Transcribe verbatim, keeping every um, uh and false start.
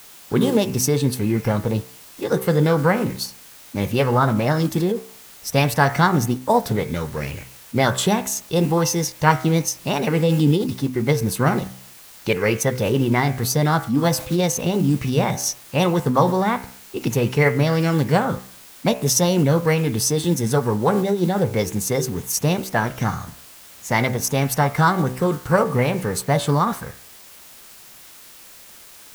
When you make decisions for your company, you look for the no-brainers. And if you have a lot of mailing to do, Stamps dot com is the ultimate no-brainer. Mail checks, invoices, documents, and everything you need to keep your business running. Get rates up to eighty-nine percent off U S P S and U P S. And with the mobile app, you can take care of mailing on the go. Make the same no-brainer decisions as over one million other businesses with Stamps dot com. Sign up at Stamps dot com with code PROGRAM for a special offer.